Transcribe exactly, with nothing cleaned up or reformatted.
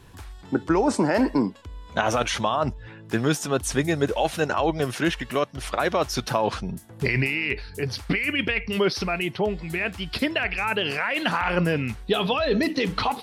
Mit bloßen Händen? Na, so ein Schmarrn. Den müsste man zwingen, mit offenen Augen im frisch geglorten Freibad zu tauchen. Nee, nee, ins Babybecken müsste man ihn tunken, während die Kinder gerade reinharnen. Jawohl, mit dem Kopf